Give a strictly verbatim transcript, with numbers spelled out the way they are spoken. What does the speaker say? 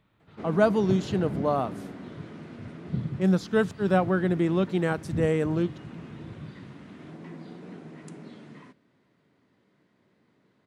a revolution of love. In the scripture that we're going to be looking at today in Luke